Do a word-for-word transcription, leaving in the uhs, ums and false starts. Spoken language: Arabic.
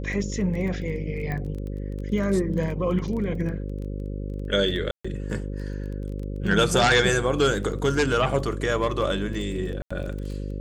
تحس ان هي في يعني فيها اللي بقوله لك ده. ايوه ايوه لا بصراحه عجبني برضو. كل اللي راحوا تركيا برضو قالوا لي